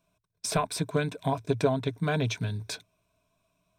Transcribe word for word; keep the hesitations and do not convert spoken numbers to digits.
Subsequent orthodontic management.